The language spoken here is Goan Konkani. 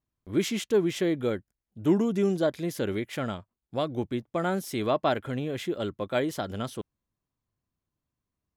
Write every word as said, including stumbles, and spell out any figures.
विशिश्ट विशय गट, दुडू दिवन जातलीं सर्वेक्षणां, वा गुपीतपणान सेवा पारखणी अशीं अल्पकाळी साधनां सो